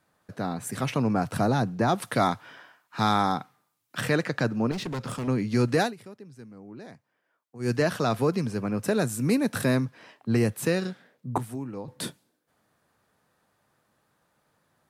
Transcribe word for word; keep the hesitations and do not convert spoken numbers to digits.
את השיחה שלנו מההתחלה, דווקא החלק הקדמוני שבתוכנו יודע לחיות עם זה מעולה. הוא יודע איך לעבוד עם זה, ואני רוצה להזמין אתכם לייצר גבולות